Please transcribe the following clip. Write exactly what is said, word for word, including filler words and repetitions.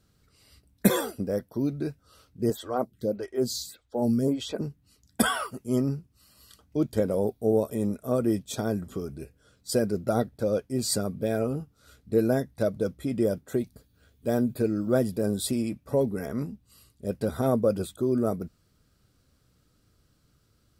that could disrupt its formation in utero or in early childhood, said Doctor Isabel, director of the Pediatric Dental Residency Program at the Harvard School of